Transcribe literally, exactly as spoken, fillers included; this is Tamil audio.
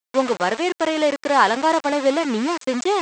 உங்க வரவேற்பறையில இருக்கிற அலங்கார வளைவு எல்லாம் நீயா செஞ்ச?